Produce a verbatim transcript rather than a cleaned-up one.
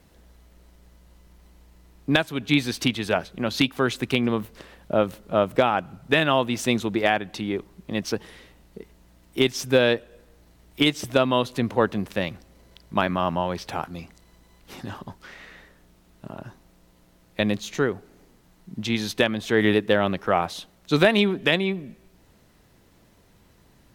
And that's what Jesus teaches us. You know, seek first the kingdom of, of, of God. Then all these things will be added to you. And it's a, it's the it's the most important thing. My mom always taught me. You know. Uh, and it's true. Jesus demonstrated it there on the cross. So then he then he